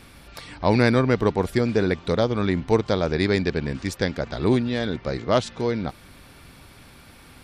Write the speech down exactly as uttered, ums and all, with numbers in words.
A una enorme proporción del electorado no le importa la deriva independentista en Cataluña, en el País Vasco, en